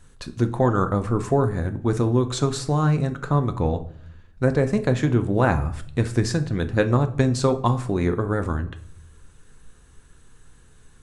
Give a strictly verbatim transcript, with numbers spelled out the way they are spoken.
the corner of her forehead with a look so sly and comical that I think I should have laughed if the sentiment had not been so awfully irreverent.